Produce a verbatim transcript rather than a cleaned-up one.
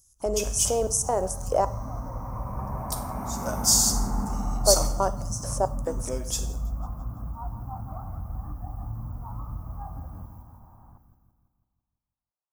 And in the same sense, the act. So that's the subject. We'll go to